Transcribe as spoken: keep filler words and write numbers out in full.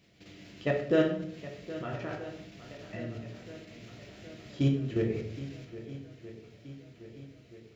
Captain Matra and Kindred.